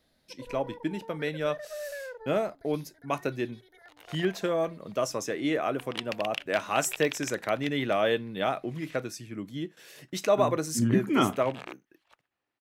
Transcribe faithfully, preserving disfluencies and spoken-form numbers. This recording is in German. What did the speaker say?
Ich glaube, ich bin nicht beim Mania. Ne? Und macht dann den Heel-Turn und das, was ja eh alle von ihnen erwarten. Er hasst Texas, er kann die nicht leiden. Ja, umgekehrte Psychologie. Ich glaube aber, das ist, äh, ist darum...